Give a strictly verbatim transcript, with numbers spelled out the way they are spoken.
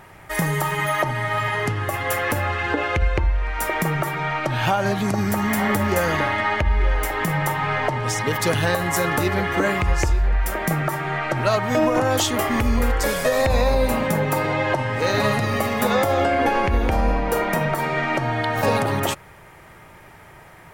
Hallelujah. Let's lift your hands and give him praise. Lord, we worship you today. Yeah.